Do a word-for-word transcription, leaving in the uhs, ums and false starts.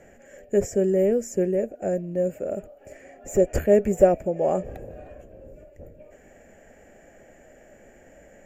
Le soleil se lève à neuf heures. C'est très bizarre pour moi.